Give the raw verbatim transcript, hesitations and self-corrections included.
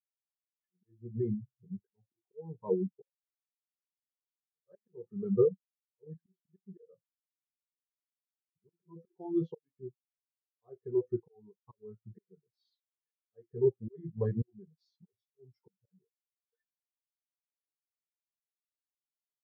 It would mean some cornhole. I cannot remember how we used to be together. I cannot recall this because I cannot recall our togetherness. I cannot wave my loneliness, my staunch companion.